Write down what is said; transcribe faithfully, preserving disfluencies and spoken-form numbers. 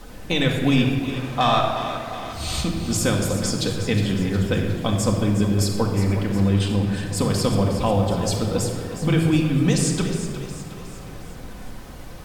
And if we, uh, this sounds like such an engineer thing on something that is organic and relational, so I somewhat apologize for this. But if we misde-